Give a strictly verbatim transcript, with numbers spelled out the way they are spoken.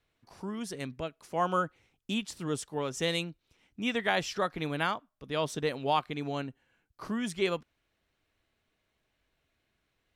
Cruz and Buck Farmer each threw a scoreless inning. Neither guy struck anyone out, but they also didn't walk anyone. Cruz gave up